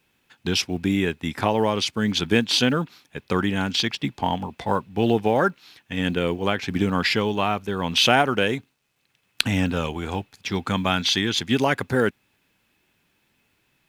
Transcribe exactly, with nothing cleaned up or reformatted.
This will be at the Colorado Springs Event Center at thirty-nine sixty Palmer Park Boulevard. And uh, we'll actually be doing our show live there on Saturday. And uh, we hope that you'll come by and see us. If you'd like a pair of